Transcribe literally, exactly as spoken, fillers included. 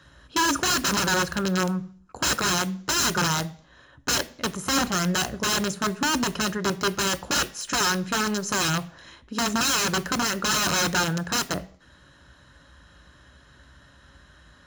He was glad that Mother was coming home. Quite glad, very glad. But at the same time, that gladness was rudely contradicted by a quite strong feeling of sorrow, because now they could not go out lie down on the carpet.